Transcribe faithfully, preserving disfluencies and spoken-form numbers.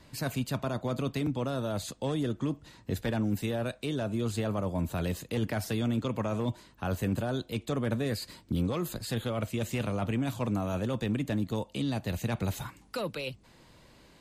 Esa ficha para cuatro temporadas. Hoy el club espera anunciar el adiós de Álvaro González. El Castellón ha incorporado al central Héctor Verdés. Y en golf, Sergio García cierra la primera jornada del Open británico en la tercera plaza. COPE.